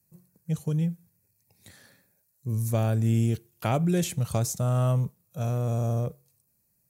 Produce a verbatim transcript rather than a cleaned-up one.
میخونیم. ولی قبلش میخواستم